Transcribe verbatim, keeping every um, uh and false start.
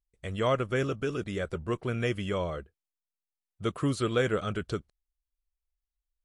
and yard availability at the Brooklyn Navy Yard. The cruiser later undertook